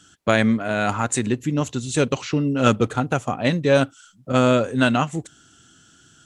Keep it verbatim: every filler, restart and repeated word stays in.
beim äh, H C Litvínov. Das ist ja doch schon ein äh, bekannter Verein, der äh, in der Nachwuchs